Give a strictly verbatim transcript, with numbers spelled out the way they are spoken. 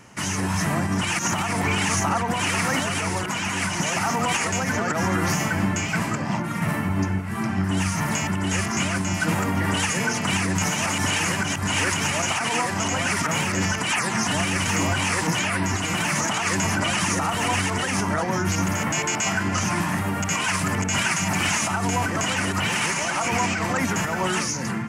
Saddle up the laser billers. Saddle up the laser billers. It's it's it's it's saddle up the laser billers. It's it's saddle up the laser billers. Saddle up the laser. Saddle up the laser billers.